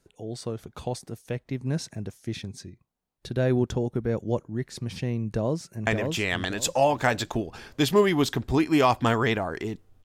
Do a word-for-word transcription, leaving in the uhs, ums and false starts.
also for cost effectiveness and efficiency. Today we'll talk about what Rick's Machine does and, and does. And Jam, and, and it's all kinds of cool. This movie was completely off my radar. It